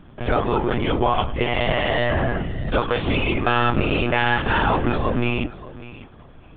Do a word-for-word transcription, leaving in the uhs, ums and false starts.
Trouble when you walk in. Don't push me, mommy, now. Look at me.